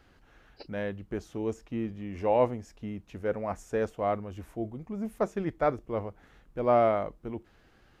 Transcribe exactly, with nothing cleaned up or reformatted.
né, de pessoas que, de jovens que tiveram acesso a armas de fogo, inclusive facilitadas pela, pela, pelo